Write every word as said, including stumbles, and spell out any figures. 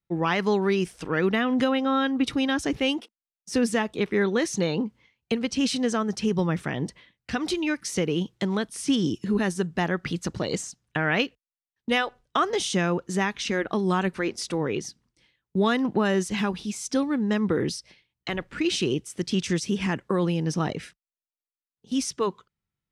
rivalry throwdown going on between us, I think. So Zach, if you're listening, invitation is on the table, my friend. Come to New York City and let's see who has the better pizza place. All right. Now, on the show, Zach shared a lot of great stories. One was how he still remembers and appreciates the teachers he had early in his life. He spoke